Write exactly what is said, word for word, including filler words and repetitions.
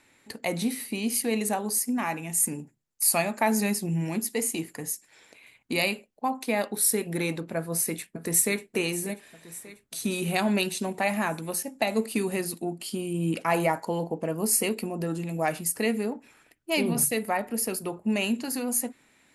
É difícil eles alucinarem assim, só em ocasiões muito específicas. E aí, qual que é o segredo para você, tipo, ter certeza que realmente não tá errado? Você pega o que, o, resu- o que a I A colocou para você, o que o modelo de linguagem escreveu, e aí Sim. você vai para os seus documentos e você